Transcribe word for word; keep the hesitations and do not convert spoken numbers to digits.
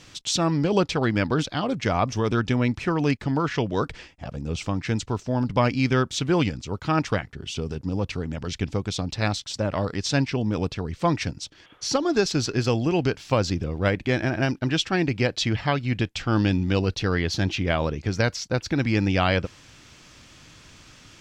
some military members out of jobs where they're doing purely commercial work, having those functions performed by either civilians or contractors so that military members can focus on tasks that are essential military functions. Some of this is, is a little bit fuzzy, though, right? And, and I'm, I'm just trying to get to how you determine military essentiality, because that's, that's going to be in the eye of the